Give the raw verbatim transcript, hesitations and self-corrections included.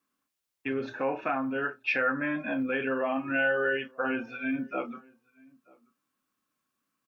He was co-founder, chairman, and later honorary president of the